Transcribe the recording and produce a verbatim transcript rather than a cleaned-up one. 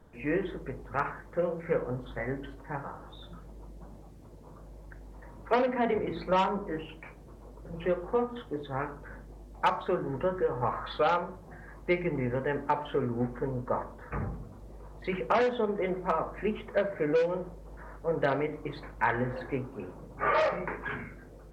religiöse Betrachtung für uns selbst heraus. Frömmigkeit im Islam ist, sehr kurz gesagt, absoluter Gehorsam gegenüber dem absoluten Gott. Sich äußernd in ein paar Pflichterfüllungen und damit ist alles gegeben.